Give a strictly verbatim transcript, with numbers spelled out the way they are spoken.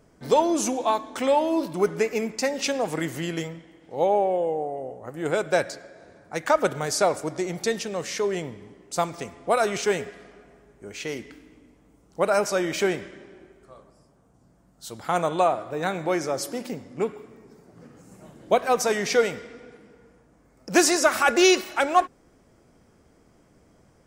Those who are clothed with the intention of revealing, oh, have you heard that? I covered myself with the intention of showing something. What are you showing? Your shape. What else are you showing? Subhanallah, the young boys are speaking. Look. What else are you showing? This is a hadith. I'm not